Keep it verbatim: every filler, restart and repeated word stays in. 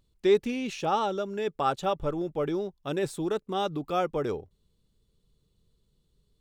તેથી, શાહ આલમને પાછા ફરવું પડ્યું અને સુરતમાં દુકાળ પડ્યો.